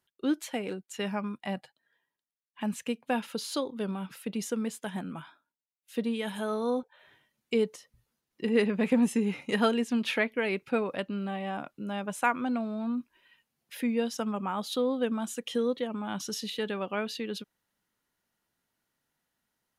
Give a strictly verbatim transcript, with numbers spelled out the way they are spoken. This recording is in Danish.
udtale til ham, at han skal ikke være for sød ved mig, fordi så mister han mig. Fordi jeg havde et, øh, hvad kan man sige, jeg havde ligesom track rate på, at når jeg, når jeg var sammen med nogen fyre, som var meget søde ved mig, så kedede jeg mig, og så synes jeg, det var røvsygt, og så